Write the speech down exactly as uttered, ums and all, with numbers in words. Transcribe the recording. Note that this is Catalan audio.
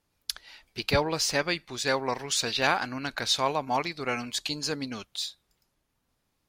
Piqueu la ceba i poseu-la a rossejar en una cassola amb oli durant uns quinze minuts.